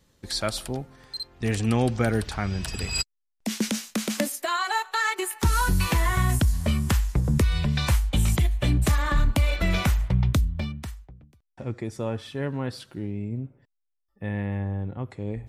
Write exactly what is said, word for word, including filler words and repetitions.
successful, there's no better time than today. The Startup Ideas Podcast. Sipping time, baby. Okay, so I'll share my screen and okay,